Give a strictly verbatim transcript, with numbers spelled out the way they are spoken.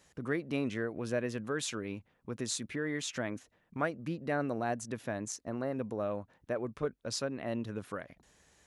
The great danger was that his adversary, with his superior strength, might beat down the lad's defense and land a blow that would put a sudden end to the fray.